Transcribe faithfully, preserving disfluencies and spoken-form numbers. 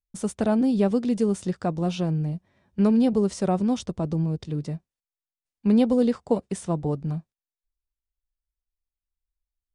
Со стороны я выглядела слегка блаженной, но мне было все равно, что подумают люди. Мне было легко и свободно.